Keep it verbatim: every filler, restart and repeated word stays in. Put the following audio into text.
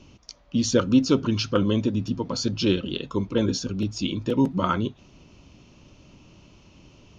Il servizio è principalmente di tipo passeggeri e comprende servizi interurbani